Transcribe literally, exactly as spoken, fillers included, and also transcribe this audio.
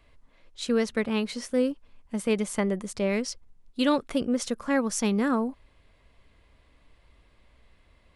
she whispered anxiously as they descended the stairs. "You don't think Mister Clare will say no?"